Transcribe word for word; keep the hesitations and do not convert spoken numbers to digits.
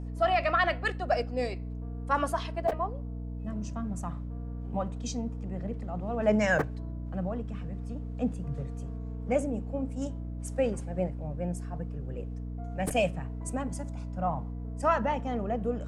سوري يا جماعه انا كبرت وبقيت نيرد. فاهمه صح كده يا مامي؟ لا مش فاهمه صح. ما قلتكيش ان انت تبقي غريبه الادوار ولا نيرد. انا بقول لك يا حبيبتي انت كبرتي، لازم يكون في سبيس ما بينك وما بين اصحابك الولاد، مسافه اسمها مسافه احترام، سواء بقى كان الولاد دول